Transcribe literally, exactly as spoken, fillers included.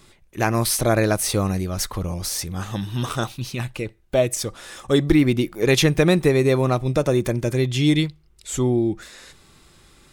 la nostra relazione di Vasco Rossi. Mamma mia, che pezzo, ho i brividi. Recentemente vedevo una puntata di trentatré giri su